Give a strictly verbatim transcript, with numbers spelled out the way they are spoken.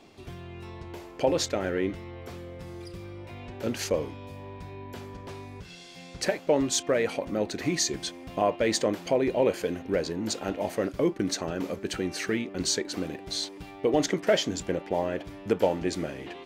polystyrene and foam. Tecbond spray hot melt adhesives are based on polyolefin resins and offer an open time of between three and six minutes. But once compression has been applied, the bond is made.